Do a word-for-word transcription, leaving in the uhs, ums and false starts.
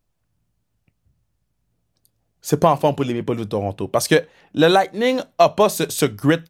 c'est pas en forme pour les Maple Leafs de Toronto. Parce que le Lightning n'a pas ce, ce grit